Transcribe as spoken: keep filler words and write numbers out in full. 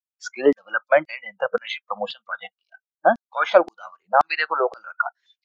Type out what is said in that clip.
Skill development and entrepreneurship promotion project किया। हाँ? कौशल गोदावरी नाम भी देखो लोकल रखा।